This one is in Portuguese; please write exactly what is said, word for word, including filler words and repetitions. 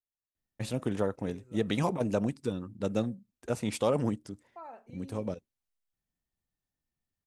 É tranquilo jogar com ele. E é bem Exato. roubado, ele dá muito dano. Dá dano, assim, estoura muito. Pá, É muito e roubado.